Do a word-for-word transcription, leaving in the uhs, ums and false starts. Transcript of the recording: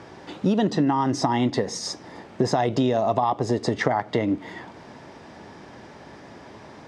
Even to non-scientists, this idea of opposites attracting